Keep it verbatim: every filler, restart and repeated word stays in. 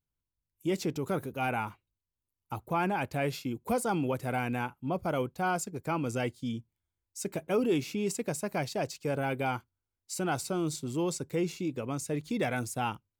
Ya ce, to kar ka ƙara. A kwana a tashi kwatsam wata rana mafarauta suka kama zaki, suka ɗaure shi suka saka shi a cikin raga, suna son su zo su kai shi gaban sarki da ransa.